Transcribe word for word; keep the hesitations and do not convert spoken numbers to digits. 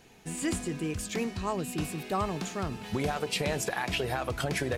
resisted the extreme policies of Donald Trump. We have a chance to actually have a country that